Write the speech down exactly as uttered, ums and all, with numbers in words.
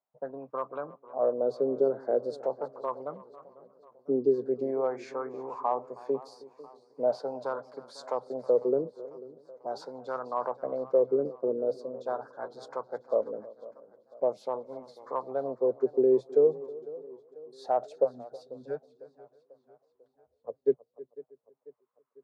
Setting problem or Messenger has a stopped problem. In this video, I show you how to fix Messenger keeps stopping problem. Messenger not opening problem or Messenger has a stopped problem. For solving this problem, go to Play Store, search for Messenger.